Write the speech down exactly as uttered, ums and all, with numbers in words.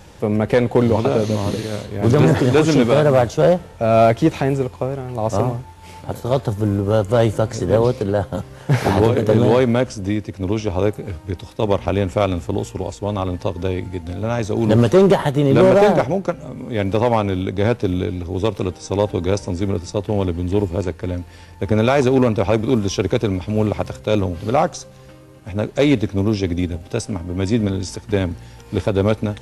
فالمكان كله حضرتك يعني وده ممكن لازم القاهره بعد شويه؟ آه اكيد هينزل القاهره يعني العاصمه. آه. هتتغطى في الواي فاكس دوت لا الواي ماكس دي تكنولوجيا حضرتك بتختبر حاليا فعلا في الاقصر واسوان على نطاق ضيق جدا. اللي انا عايز اقوله لما تنجح هتنقلوها لما تنجح ممكن يعني ده طبعا الجهات وزاره الاتصالات وجهاز تنظيم الاتصالات هم اللي بينظروا في هذا الكلام. لكن اللي عايز اقوله انت حضرتك بتقول للشركات المحمول اللي هتختالهم بالعكس احنا اي تكنولوجيا جديده بتسمح بمزيد من الاستخدام لخدماتنا